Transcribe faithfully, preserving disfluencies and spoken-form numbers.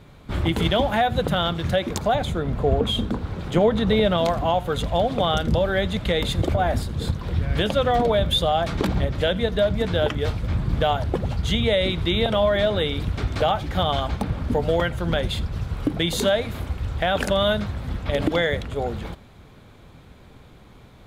If you don't have the time to take a classroom course, Georgia D N R offers online motor education classes. Visit our website at w w w dot gadnrle dot com for more information. Be safe, have fun, and wear it, Georgia.